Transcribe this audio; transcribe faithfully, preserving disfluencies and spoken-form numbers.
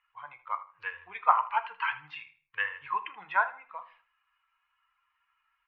하니까 네. 우리 그 아파트 단지 네. 이것도 문제 아닙니까?